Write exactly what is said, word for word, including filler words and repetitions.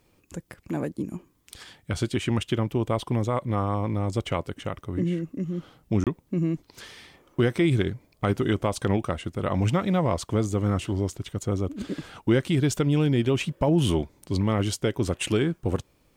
tak nevadí, no. Já se těším, až ti dám tu otázku na, za, na, na začátek, Šárko, víš? Mm-hmm. Můžu? Mm-hmm. U jaké hry, a je to i otázka na Lukáše teda, a možná i na vás, quest zavináč lozas tečka cé zet, u jaké hry jste měli nejdelší pauzu? To znamená, že jste jako začali, povrt,